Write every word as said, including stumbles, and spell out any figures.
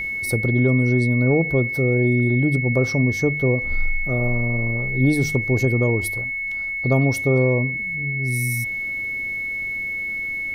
Есть определенный жизненный опыт, и люди по большому счету ездят, чтобы получать удовольствие. Потому что